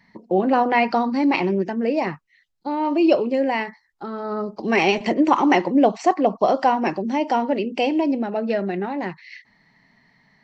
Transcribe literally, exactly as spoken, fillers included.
Ủa lâu nay con không thấy mẹ là người tâm lý à? Ờ, ví dụ như là ờ, mẹ thỉnh thoảng mẹ cũng lục sách lục vở con, mẹ cũng thấy con có điểm kém đó, nhưng mà bao giờ mẹ nói là